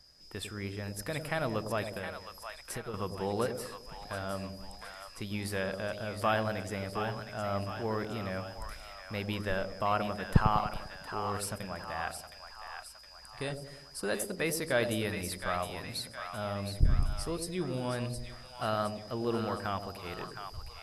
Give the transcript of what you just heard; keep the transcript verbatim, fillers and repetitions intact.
this region. It's going to kind of look like the tip of a bullet, um, to use a, a, a violent example, um, or, you know, maybe the bottom of a top or something like that. Okay, so that's the basic idea in these problems. Um, so let's do one um, a little more complicated.